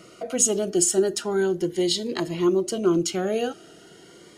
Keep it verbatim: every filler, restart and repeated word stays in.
He represented the senatorial division of Hamilton, Ontario.